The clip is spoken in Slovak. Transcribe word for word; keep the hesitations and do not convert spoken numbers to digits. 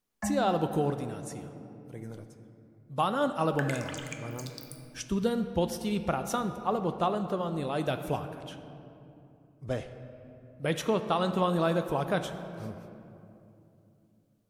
alebo koordinácia? Regenerácia. Banán alebo melón? Banán. Študent, poctivý pracant alebo talentovaný lajdák flákač? B. Bčko, talentovaný lajdák flákač? Áno.